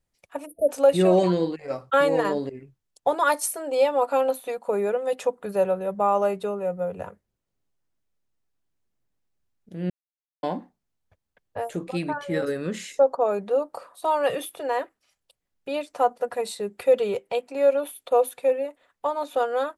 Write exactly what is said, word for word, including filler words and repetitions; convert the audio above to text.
Hafif katılaşıyor. Yoğun oluyor. Yoğun Aynen. oluyor. Onu açsın diye makarna suyu koyuyorum ve çok güzel oluyor. Bağlayıcı oluyor böyle. Hmm, o Evet, çok iyi makarna bitiyormuş. suyu koyduk. Sonra üstüne bir tatlı kaşığı köriyi ekliyoruz. Toz köri. Ondan sonra